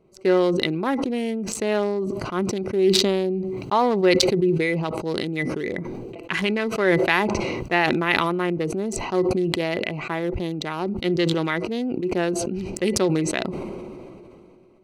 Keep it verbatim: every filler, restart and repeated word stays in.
skills in marketing, sales, content creation, all of which could be very helpful in your career. I know for a fact that my online business helped me get a higher paying job in digital marketing because they told me so.